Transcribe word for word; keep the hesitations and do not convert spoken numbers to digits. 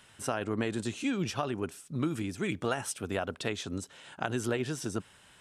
Side were made into huge Hollywood f- movies, really blessed with the adaptations. And his latest is a